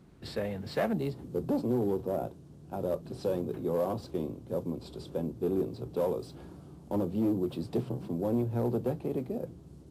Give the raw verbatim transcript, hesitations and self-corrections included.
say, in the seventies. But doesn't all of that add up to saying that you're asking governments to spend billions of dollars on a view which is different from one you held a decade ago?